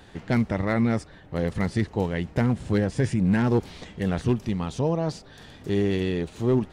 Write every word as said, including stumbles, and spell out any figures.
Cantarranas, eh, Francisco Gaitán, fue asesinado en las últimas horas. Eh, fue